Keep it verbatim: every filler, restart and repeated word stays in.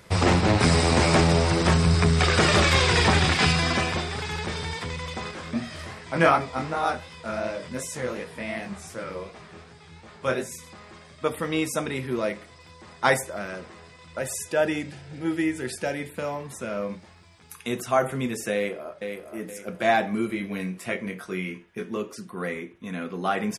No, I'm, I'm not uh, necessarily a fan, so, but it's, but for me, somebody who like, I, uh, I studied movies or studied film, so it's hard for me to say uh, it's a bad movie when technically it looks great. You know, the lighting's